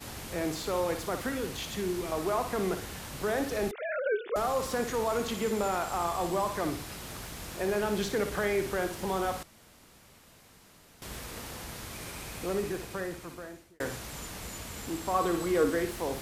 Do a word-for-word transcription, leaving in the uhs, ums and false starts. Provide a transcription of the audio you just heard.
And so it's my privilege to uh, welcome Brent and well, Central. Why don't you give them a, a, a welcome? And then I'm just going to pray. Brent, come on up. Let me just pray for Brent here. And Father, we are grateful